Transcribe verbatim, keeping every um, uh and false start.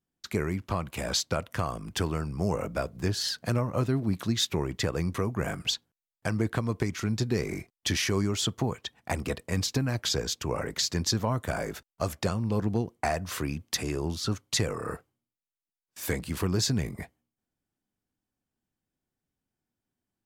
scary podcast dot com to learn more about this and our other weekly storytelling programs. And become a patron today to show your support and get instant access to our extensive archive of downloadable ad-free tales of terror. Thank you for listening.